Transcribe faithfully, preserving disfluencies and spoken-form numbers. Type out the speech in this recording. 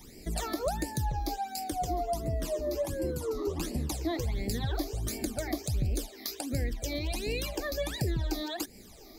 Helena, birthday, birthday, Helena.